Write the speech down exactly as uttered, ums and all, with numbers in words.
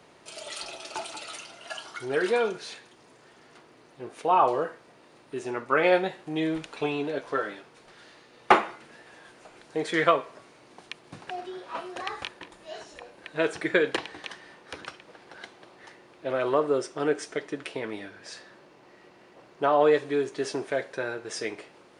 And there he goes. And Flower is in a brand new clean aquarium. Thanks for your help. Daddy, I love fishes. That's good. And I love those unexpected cameos. Now all you have to do is disinfect uh, the sink.